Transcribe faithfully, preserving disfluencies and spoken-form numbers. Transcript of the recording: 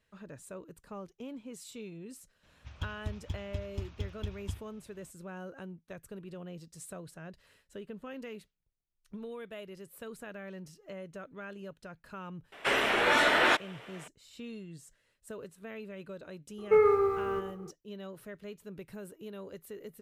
So it's called In His Shoes, and uh, they're going to raise funds for this as well, and that's going to be donated to SOSAD. So you can find out more about it at sosad ireland dot rally up dot com. In His Shoes. So it's very, very good idea, and you know, fair play to them, because you know it's a, it's